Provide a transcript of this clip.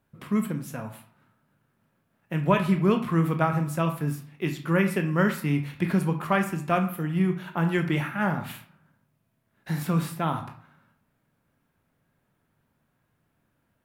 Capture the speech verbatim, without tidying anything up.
prove himself. And what he will prove about himself is, is grace and mercy, because what Christ has done for you on your behalf. And so stop.